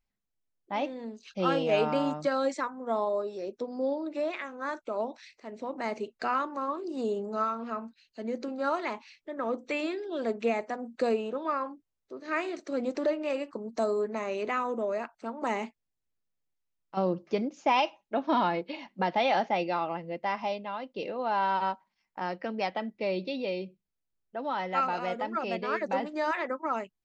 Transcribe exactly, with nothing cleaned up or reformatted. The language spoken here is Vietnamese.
Đấy Ừ. Ôi thì vậy đi ờ, chơi xong rồi, vậy tôi muốn ghé ăn á chỗ thành phố Bà thì có món gì ngon không? Hình như tôi nhớ là nó nổi tiếng là gà Tam Kỳ đúng không? Tôi thấy hình như tôi đã nghe cái cụm từ này ở đâu rồi á, phải không bà? ừ chính xác đúng rồi. Bà thấy ở Sài Gòn là người ta hay nói kiểu ờ, ờ, cơm gà Tam Kỳ chứ gì. Đúng rồi, là Ờ bà về ờ đúng Tam rồi bà Kỳ nói đi là tôi bà. mới nhớ là đúng rồi.